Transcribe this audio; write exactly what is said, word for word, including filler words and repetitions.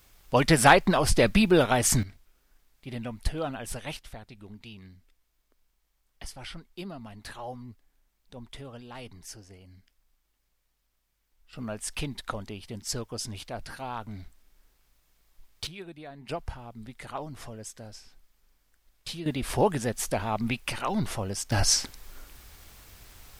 wollte Seiten aus der Bibel reißen, die den Dompteuren als Rechtfertigung dienen. Es war schon immer mein Traum, Dompteure leiden zu sehen. Schon als Kind konnte ich den Zirkus nicht ertragen. Tiere, die einen Job haben, wie grauenvoll ist das? Tiere, die Vorgesetzte haben, wie grauenvoll ist das?